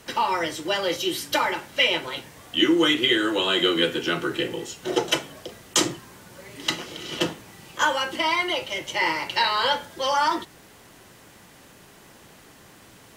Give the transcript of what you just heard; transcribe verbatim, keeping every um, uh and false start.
car as well as you start a family. You wait here while I go get the jumper cables. Oh, a panic attack, huh? Well, I'll...